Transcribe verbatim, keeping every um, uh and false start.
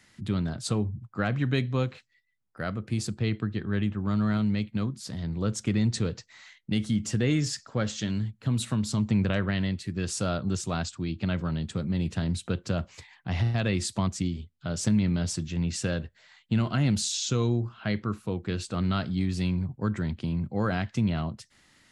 doing that. So grab your big book, grab a piece of paper, get ready to run around, make notes, and let's get into it. Nikki, today's question comes from something that I ran into this uh, this last week, and I've run into it many times, but uh, I had a sponsee uh, send me a message, and he said, you know, I am so hyper-focused on not using or drinking or acting out